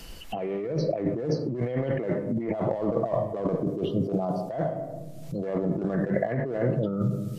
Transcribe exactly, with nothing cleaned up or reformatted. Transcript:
I A S, I P S, we name it, like we have all the uh, cloud applications in our stack. They are implemented end to end.